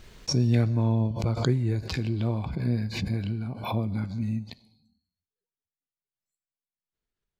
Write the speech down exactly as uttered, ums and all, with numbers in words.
سیما بقیة الله فی العالمین.